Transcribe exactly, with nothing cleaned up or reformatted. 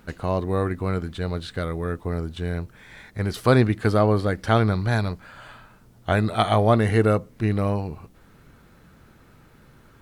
I called, we're already going to the gym. I just got to work, going to the gym. And it's funny because I was like telling them, man, I'm, I, I want to hit up, you know,